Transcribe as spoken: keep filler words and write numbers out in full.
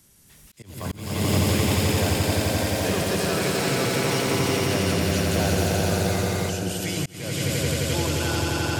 En familia pero usted sabe que no todos llegan a buscar sus fincas, zona,